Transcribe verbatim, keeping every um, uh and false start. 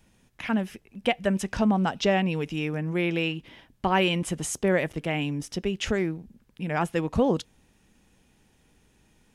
kind of get them to come on that journey with you and really buy into the spirit of the games, to be true, you know, as they were called.